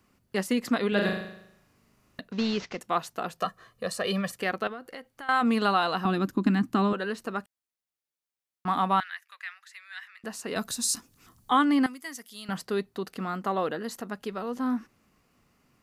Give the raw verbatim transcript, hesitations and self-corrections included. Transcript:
Ja siksi mä yllätyin viisikymmentä vastausta, jossa ihmiset kertoivat, että millä lailla he olivat kokeneet taloudellista väkivaltaa. Mä avaan näitä kokemuksia myöhemmin tässä jaksossa. Anniina, miten sä kiinnostuit tutkimaan taloudellista väkivaltaa?